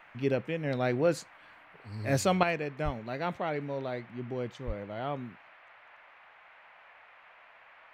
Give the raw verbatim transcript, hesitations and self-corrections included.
get up in there. Like, what's mm. as somebody that don't, like, I'm probably more like your boy Troy. Like, I'm